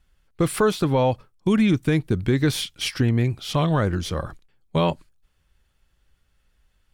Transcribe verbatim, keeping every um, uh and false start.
But first of all, who do you think the biggest streaming songwriters are? Well,